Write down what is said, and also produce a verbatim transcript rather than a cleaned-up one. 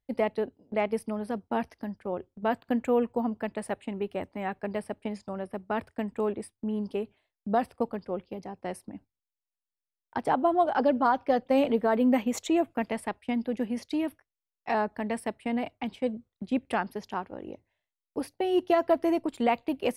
that that is known as a birth control. Birth control को हम contraception भी कहते हैं, या contraception is known as a birth control. इस मीन के birth को control किया जाता है इसमें. अच्छा, अब हम अगर बात करते हैं regarding the history of contraception, तो जो history of uh, contraception है ancient Egypt time से start हो रही है. उस पर ये क्या करते थे, कुछ लैक्टिक